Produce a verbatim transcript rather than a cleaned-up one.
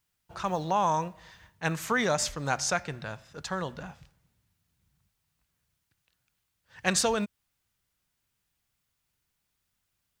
come along and free us from that second death, eternal death. And so in